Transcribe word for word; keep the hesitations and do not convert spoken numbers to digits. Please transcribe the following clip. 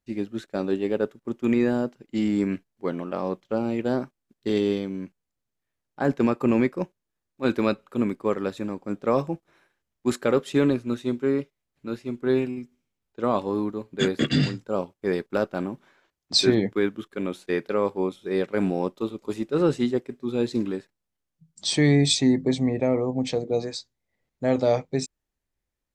sigues buscando llegar a tu oportunidad y bueno, la otra era em, ah, el tema económico, bueno, el tema económico relacionado con el trabajo, buscar opciones, no siempre, no siempre el trabajo duro debe ser como el trabajo que dé plata, ¿no? Entonces Sí, puedes buscar, no sé, trabajos eh, remotos o cositas así, ya que tú sabes inglés. sí, sí, pues mira, bro, muchas gracias. La verdad, pues